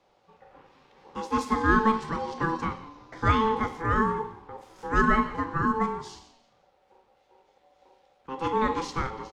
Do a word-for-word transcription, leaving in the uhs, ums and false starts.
Is this the moment when he's going to claim the throne and throw out the Romans? He didn't understand it.